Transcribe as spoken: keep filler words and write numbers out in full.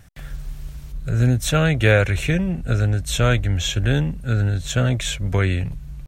D netta i iɛerken, d netta i imeslen, d netta i yessewwayen.